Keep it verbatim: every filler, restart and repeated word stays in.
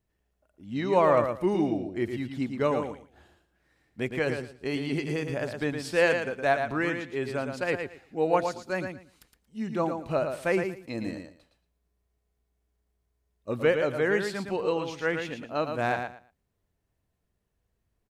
You are a fool if you keep going. Because it, it has been said that that bridge is unsafe. Well, what's the thing? You don't put faith in it. A, ve- a very simple illustration of that